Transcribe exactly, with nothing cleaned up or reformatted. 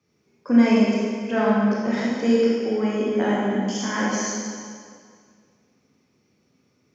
gwneud rownd ychydig fwy yn llaes.